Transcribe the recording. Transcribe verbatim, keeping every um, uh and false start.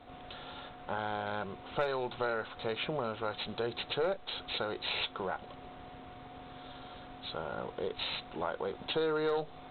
Um, failed verification when I was writing data to it, so it's scrap. So it's lightweight material,